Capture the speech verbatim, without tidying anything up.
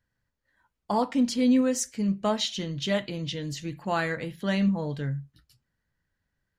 All continuous combustion jet engines require a flame holder.